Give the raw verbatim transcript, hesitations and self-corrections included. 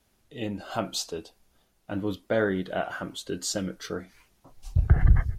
in Hampstead and was buried at Hampstead Cemetery.